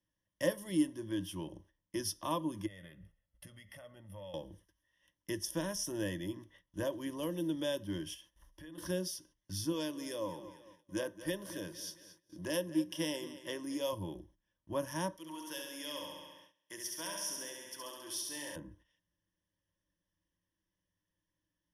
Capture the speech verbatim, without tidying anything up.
Every individual is obligated to become involved. It's fascinating that we learn in the Medrash, Pinchas zu Eliyahu, that Pinchas then became Eliyahu. What happened with Eliyahu? It's fascinating to understand